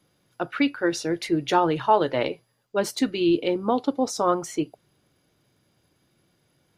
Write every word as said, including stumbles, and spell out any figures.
A precursor to "Jolly Holiday" was to be a multiple-song sequel.